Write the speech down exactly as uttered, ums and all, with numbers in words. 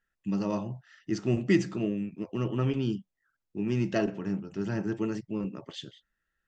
más abajo, y es como un pit, como un- una, una mini, un mini tal, por ejemplo. Entonces la gente se pone así como a parchar.